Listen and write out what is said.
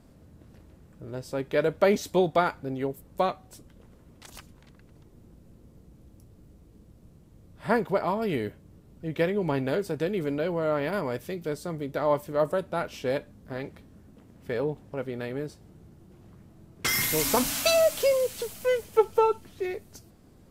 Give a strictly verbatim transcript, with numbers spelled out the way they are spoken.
Unless I get a baseball bat, then you're fucked. Hank, where are you? Are you getting all my notes? I don't even know where I am. I think there's something... Oh, I've, I've read that shit. Hank. Phil. Whatever your name is. Or some fucking... fuck shit.